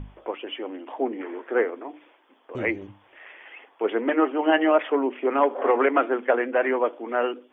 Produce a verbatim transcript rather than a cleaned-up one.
posesión en junio, yo creo, ¿no? Por ahí. Uh-huh. Pues en menos de un año ha solucionado problemas del calendario vacunal